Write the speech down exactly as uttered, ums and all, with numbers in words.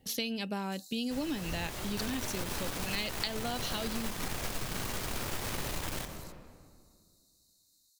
thing about being a woman that you don't have to focus. And I, I love how you